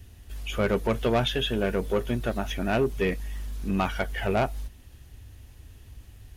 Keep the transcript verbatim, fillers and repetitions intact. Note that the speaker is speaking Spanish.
Su aeropuerto base es el Aeropuerto Internacional de Majachkalá.